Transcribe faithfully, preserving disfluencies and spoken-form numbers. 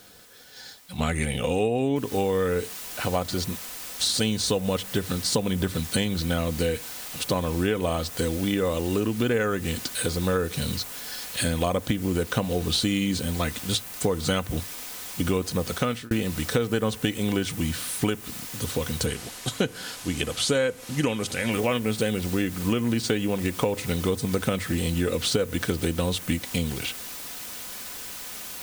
Am I getting old, or have I just seen so much different, so many different things now that I'm starting to realize that we are a little bit arrogant as Americans, and a lot of people that come overseas and, like, just for example, we go to another country, and because they don't speak English, we flip the fucking table. We get upset. You don't understand English. Why don't you understand English? We literally say you want to get cultured and go to another country, and you're upset because they don't speak English.